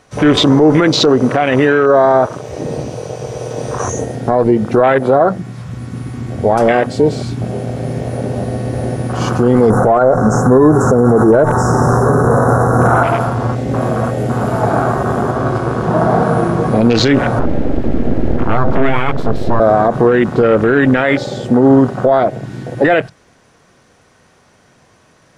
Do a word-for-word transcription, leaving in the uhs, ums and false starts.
do some movements so we can kind of hear uh, how the drives are. Y-axis, extremely quiet and smooth, same with the X. And the Z. Y-axis uh, operate uh, very nice, smooth, quiet. I got a